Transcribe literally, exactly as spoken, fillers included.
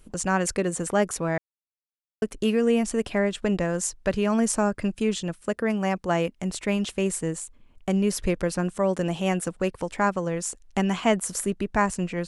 was not as good as his legs were. He looked eagerly into the carriage windows, but he only saw a confusion of flickering lamplight and strange faces, and newspapers unfurled in the hands of wakeful travelers, and the heads of sleepy passengers